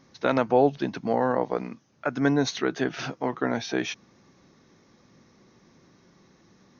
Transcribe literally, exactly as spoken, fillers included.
then evolved into more of an administrative organization.